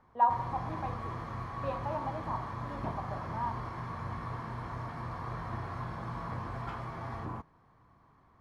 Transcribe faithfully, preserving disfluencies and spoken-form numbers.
แล้วพอพี่ไปถึงเตียงก็ยังไม่ได้จับที่สกปรกมาก